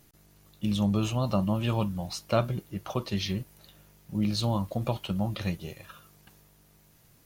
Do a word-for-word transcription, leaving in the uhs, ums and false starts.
Ils ont besoin d'un environnement stable et protégé où ils ont un comportement grégaire.